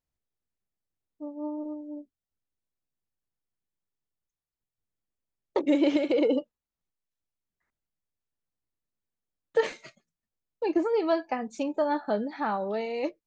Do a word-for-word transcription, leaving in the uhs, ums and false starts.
哦，对，可是你们感情真的很好诶。